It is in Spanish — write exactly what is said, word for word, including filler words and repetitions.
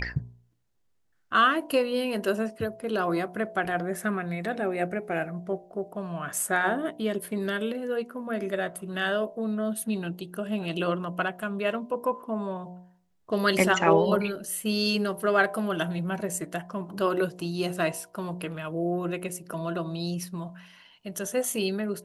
Ah, qué bien. Entonces creo que la voy a preparar de esa manera. La voy a preparar un poco como asada y al final le doy como el gratinado unos minuticos en el horno para cambiar un poco como, como el El sabor. sabor. ¿No? Sí, no probar como las mismas recetas como todos los días, ¿sabes? Como que me aburre, que sí como lo mismo. Entonces sí, me gusta.